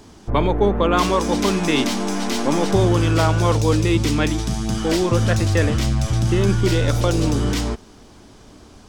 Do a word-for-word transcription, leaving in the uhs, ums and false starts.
Bamako ko lamorgo hon leydi Bamako woni lamorgo leydi Mali ko wuro tati cele tentude e fannu